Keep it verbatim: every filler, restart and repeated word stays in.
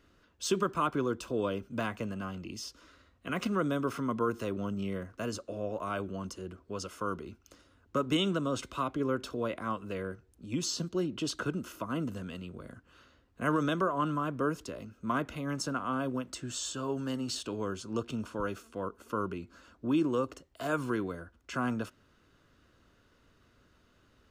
Super popular toy back in the nineties. And I can remember from my birthday one year, that is all I wanted was a Furby. But being the most popular toy out there, you simply just couldn't find them anywhere. And I remember on my birthday, my parents and I went to so many stores looking for a Fur- Furby. We looked everywhere trying to